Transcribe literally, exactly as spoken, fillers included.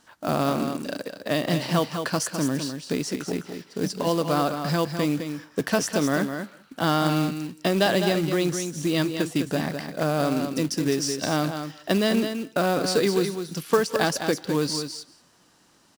um, and, and help customers, basically. So it's all about helping the customer. Um, and that again brings the empathy back um, into this. Um, and then, uh, so it was, the first aspect was